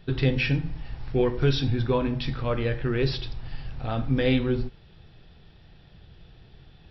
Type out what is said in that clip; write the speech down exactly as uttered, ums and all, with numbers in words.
Attention for a person who's gone into cardiac arrest um, may result